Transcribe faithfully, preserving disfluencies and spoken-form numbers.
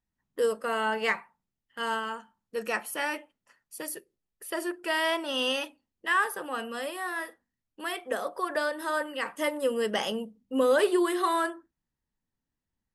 được ờ, gặp ờ, được gặp Sa, Sa, Sasuke nè. Đó xong rồi mới ờ, mới đỡ cô đơn hơn, gặp thêm nhiều người bạn mới vui hơn.